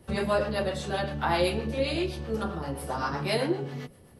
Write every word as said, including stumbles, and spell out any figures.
Wir wollten der Bachelorette eigentlich nur noch mal sagen,